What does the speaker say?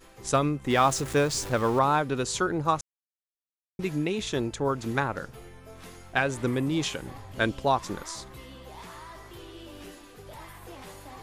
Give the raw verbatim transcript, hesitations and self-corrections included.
Some theosophists have arrived at a certain hostility indignation towards matter, as the Manichean and Platonists.